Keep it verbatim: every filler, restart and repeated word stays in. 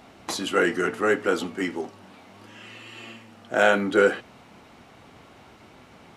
This is very good, very pleasant people. And uh,